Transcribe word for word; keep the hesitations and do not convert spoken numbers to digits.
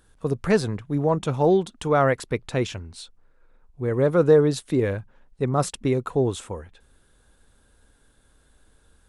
For the present, we want to hold to our expectations. Wherever there is fear, there must be a cause for it.